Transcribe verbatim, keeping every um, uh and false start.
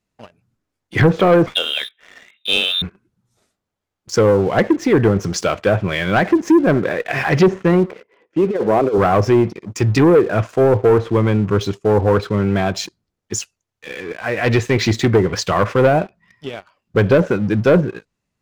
Her star is... So I can see her doing some stuff, definitely. And I can see them... I, I just think if you get Ronda Rousey, to do it a four horsewomen versus four horsewomen match, is I, I just think she's too big of a star for that. Yeah. But it does... It does